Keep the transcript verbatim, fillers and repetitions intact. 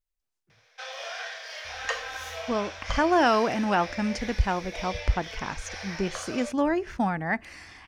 Well, hello and welcome to the Pelvic Health Podcast. This is Lori Forner,